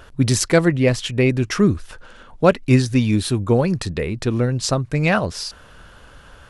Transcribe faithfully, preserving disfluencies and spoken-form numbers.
We discovered yesterday the truth. What is the use of going today to learn something else?